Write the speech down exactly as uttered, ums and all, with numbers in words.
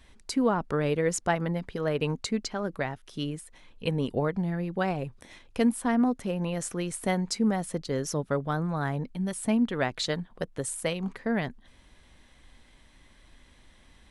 two operators, by manipulating two telegraph keys in the ordinary way, can simultaneously send two messages over one line in the same direction with the same current.